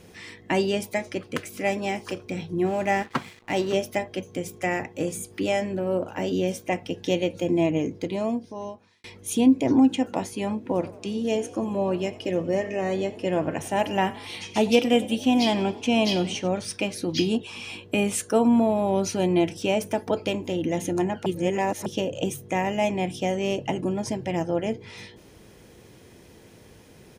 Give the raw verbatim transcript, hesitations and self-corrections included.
Ahí está que te extraña, que te añora, ahí está que te está espiando, ahí está que quiere tener el triunfo. Siente mucha pasión por ti, es como ya quiero verla, ya quiero abrazarla. Ayer les dije en la noche en los shorts que subí, es como su energía está potente y la semana pasada dije, está la energía de algunos emperadores.